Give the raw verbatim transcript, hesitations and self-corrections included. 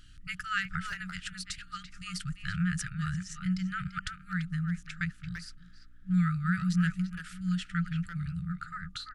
Nikolai Parfenovich was too well pleased with them as it was, and did not want to worry them with trifles. Moreover, it was nothing but a foolish drunken quarrel over cards.